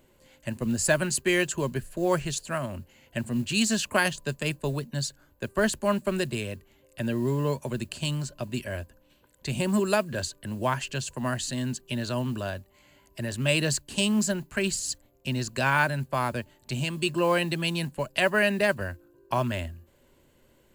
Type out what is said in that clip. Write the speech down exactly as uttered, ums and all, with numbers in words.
and from the seven spirits who are before his throne, and from Jesus Christ, the faithful witness, the firstborn from the dead, and the ruler over the kings of the earth. To him who loved us and washed us from our sins in his own blood, and has made us kings and priests in his God and Father, to him be glory and dominion forever and ever. Amen.